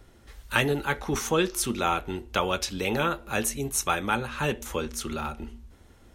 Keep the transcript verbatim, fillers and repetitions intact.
Einen Akku voll zu laden dauert länger, als ihn zweimal halb voll zu laden.